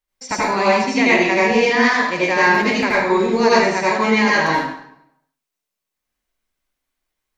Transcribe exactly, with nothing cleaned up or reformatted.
Zako aitzinarik agiena eta Amerikako Uruguay sakonena da.